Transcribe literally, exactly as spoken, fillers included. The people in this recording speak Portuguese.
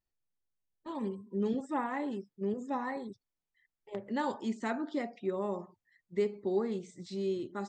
Não, não vai, não vai. É, não, e sabe o que é pior? Depois de.